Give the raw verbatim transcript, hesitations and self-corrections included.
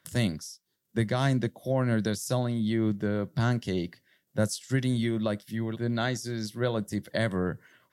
things. The guy in the corner that's selling you the pancake, that's treating you like you were the nicest relative ever.